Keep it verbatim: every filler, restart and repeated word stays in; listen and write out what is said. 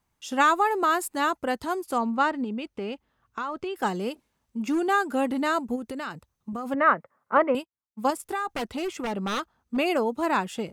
શ્રાવણ માસના પ્રથમ સોમવાર નિમિત્તે આવતીકાલે જૂનાગઢના ભૂતનાથ, ભવનાથ અને વસ્ત્રાપથેશ્વરમાં મેળો ભરાશે.